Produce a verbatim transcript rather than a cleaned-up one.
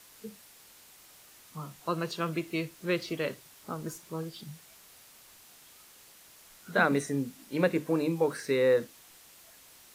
Odmah će vam biti veći red. Mislim, logično. Da, mislim, imati pun inbox je